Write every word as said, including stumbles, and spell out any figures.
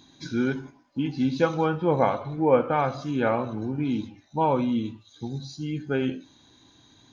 此及其相关做法通过大西洋奴隶贸易从西非